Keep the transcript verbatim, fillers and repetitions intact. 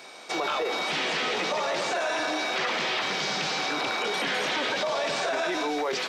Like this. People always